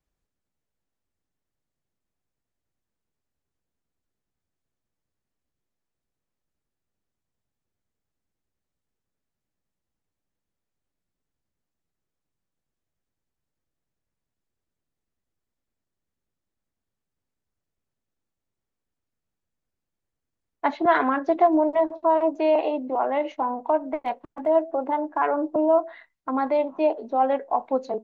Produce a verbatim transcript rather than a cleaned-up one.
আসলে আমার যেটা মনে হয় যে এই জলের সংকট দেখা দেওয়ার প্রধান কারণ হলো আমাদের যে জলের অপচয়।